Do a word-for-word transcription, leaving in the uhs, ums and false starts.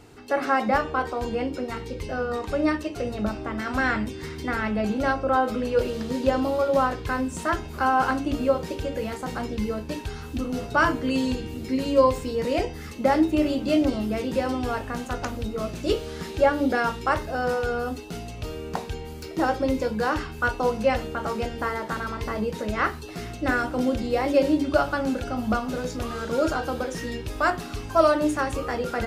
terhadap patogen penyakit eh, penyakit penyebab tanaman. Nah, jadi Natural Glio ini dia mengeluarkan zat eh, antibiotik itu ya, zat antibiotik berupa gli, gliovirin dan viridin nih. Jadi dia mengeluarkan zat antibiotik yang dapat eh, dapat mencegah patogen patogen pada tanaman tadi itu ya. Nah, kemudian dia ini juga akan berkembang terus-menerus atau bersifat kolonisasi tadi pada